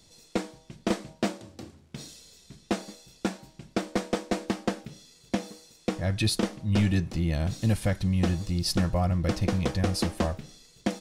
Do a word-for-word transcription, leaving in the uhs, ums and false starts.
I've just muted the, uh, in effect muted the snare bottom by taking it down so far.